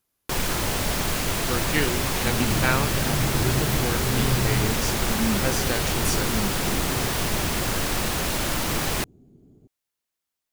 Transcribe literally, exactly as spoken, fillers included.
Vergou can be found at the Rutherford B Caves Presidential Center.